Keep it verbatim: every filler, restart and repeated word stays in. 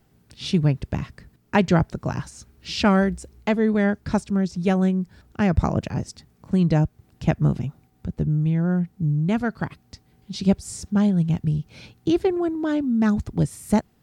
She winked back. I dropped the glass. Shards everywhere, customers yelling. I apologized, cleaned up, kept moving. But the mirror never cracked, and she kept smiling at me, even when my mouth was set